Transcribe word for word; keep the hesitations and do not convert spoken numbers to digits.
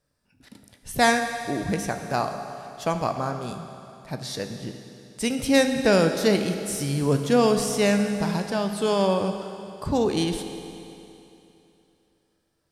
三五会想到双宝妈咪她的生日。今天的这一集我就先把它叫做酷姨